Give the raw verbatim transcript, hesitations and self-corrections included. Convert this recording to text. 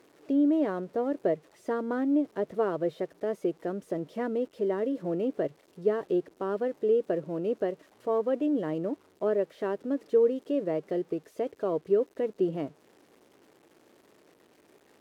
टीमें आमतौर पर सामान्य अथवा आवश्यकता से कम संख्या में खिलाड़ी होने पर या एक पावर प्ले पर होने पर फॉरवर्डिंग लाइनों और रक्षात्मक जोड़ी के वैकल्पिक सेट का उपयोग करती हैं।